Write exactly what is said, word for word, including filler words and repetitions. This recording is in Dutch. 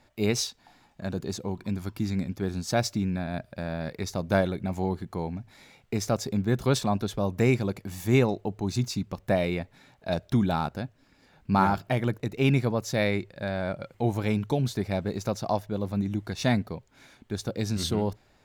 is. Uh, dat is ook in de verkiezingen in twintig zestien uh, uh, is dat duidelijk naar voren gekomen. Is dat ze in Wit-Rusland dus wel degelijk veel oppositiepartijen uh, toelaten. Maar ja. eigenlijk het enige wat zij uh, overeenkomstig hebben is dat ze af willen van die Lukashenko. Dus er is een mm-hmm. soort